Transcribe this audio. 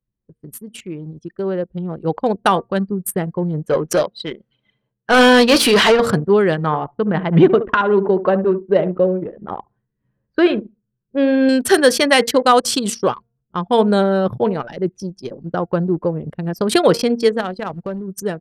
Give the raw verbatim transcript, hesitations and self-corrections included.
粉丝群以及各位的朋友有空到关渡自然公园走走。是，呃，也许还有很多人哦，根本还没有踏入过关渡自然公园哦。所以，嗯，趁着现在秋高气爽，然后呢，候鸟来的季节，我们到关渡公园看看。首先，我先介绍一下我们关渡自然